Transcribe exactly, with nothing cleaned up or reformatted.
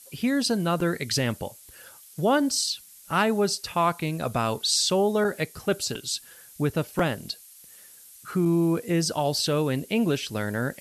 here's another example. Once I was talking about solar eclipses with a friend who is also an English learner